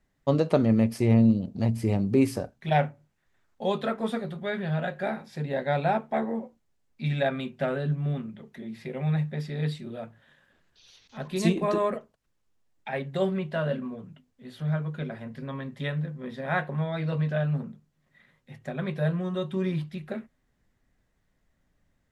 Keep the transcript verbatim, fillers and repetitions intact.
donde también me exigen, me exigen visa. Claro. Otra cosa que tú puedes viajar acá sería Galápagos y la mitad del mundo, que hicieron una especie de ciudad. Aquí en Sí, tú- Ecuador hay dos mitades del mundo. Eso es algo que la gente no me entiende. Pues dice, ah, ¿cómo hay dos mitades del mundo? Está la mitad del mundo turística